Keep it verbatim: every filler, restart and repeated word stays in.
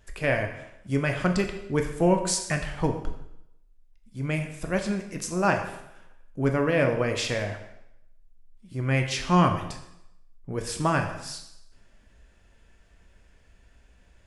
Care, you may hunt it with forks and hope. You may threaten its life with a railway share. You may charm it with smiles.